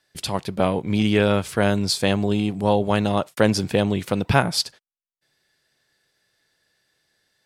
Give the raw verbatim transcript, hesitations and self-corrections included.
We've talked about media, friends, family. Well, why not friends and family from the past?